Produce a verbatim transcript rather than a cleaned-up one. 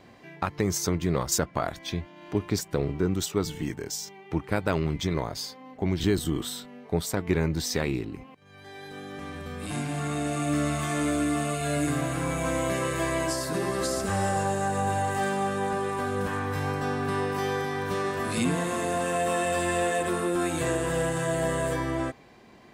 Atenção de nossa parte, porque estão dando suas vidas, por cada um de nós, como Jesus, consagrando-se a Ele.